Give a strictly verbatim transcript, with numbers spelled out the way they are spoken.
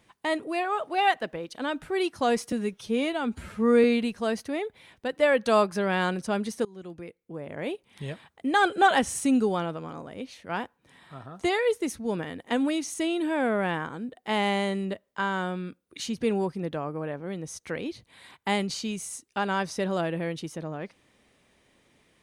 And we're we're at the beach, and I'm pretty close to the kid. I'm pretty close to him, but there are dogs around, and so I'm just a little bit wary. Yeah. None, not a single one of them on a leash, right? Uh-huh. There is this woman, and we've seen her around, and um, she's been walking the dog or whatever in the street, and she's and I've said hello to her, and she said hello.